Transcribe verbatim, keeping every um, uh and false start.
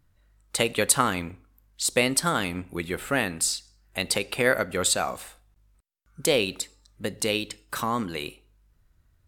Take your time. Spend time with your friends and take care of yourself. Date, but date calmly.